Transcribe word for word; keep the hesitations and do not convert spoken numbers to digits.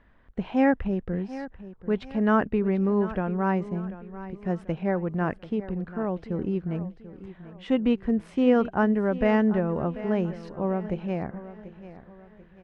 The hair papers, which cannot be removed on rising, because the hair would not keep in curl till evening, should be concealed under a bandeau of lace or of the hair.